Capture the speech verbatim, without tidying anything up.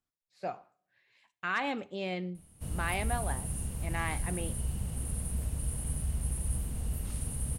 So I am in my M L S and I, I mean,